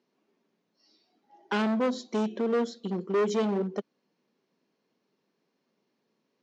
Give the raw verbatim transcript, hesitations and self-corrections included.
Ambos títulos incluyen un